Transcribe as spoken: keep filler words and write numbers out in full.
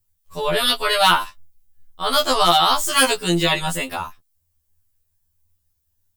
これはこれは。あなたはアスラル君じゃありませんか。